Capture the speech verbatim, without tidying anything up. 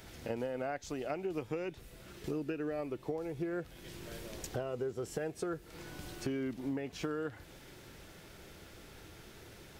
And then actually under the hood, a little bit around the corner here, uh, there's a sensor to make sure